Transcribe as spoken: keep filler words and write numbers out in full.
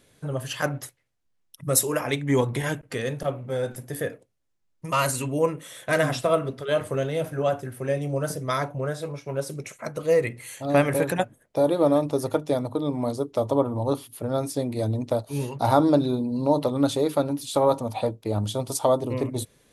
ان مفيش حد مسؤول عليك بيوجهك، انت بتتفق مع الزبون. انا مم. هشتغل بالطريقه الفلانيه في الوقت الفلاني، مناسب معاك مناسب مش مناسب بتشوف حد غيري. آه فاهم ت- الفكره؟ تقريبا. آه، انت ذكرت يعني كل المميزات تعتبر الموجودة في الفريلانسنج. يعني انت مم. اهم النقطة اللي انا شايفها ان انت تشتغل وقت ما تحب، يعني مش لازم تصحى بدري مم. وتلبس